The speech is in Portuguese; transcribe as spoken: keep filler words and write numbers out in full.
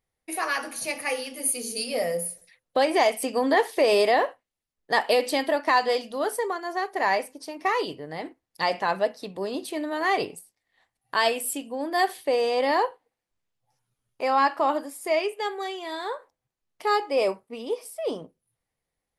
Me falado que tinha caído esses dias. Pois é, segunda-feira, na- eu tinha trocado ele duas semanas atrás que tinha caído, né? Aí tava aqui bonitinho no meu nariz. Aí segunda-feira, eu acordo seis da manhã, cadê o piercing?